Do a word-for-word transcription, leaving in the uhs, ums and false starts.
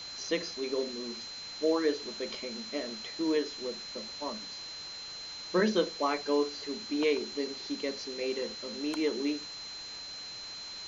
six legal moves, four is with the king, and two is with the pawns. First, if black goes to b eight, then he gets mated immediately.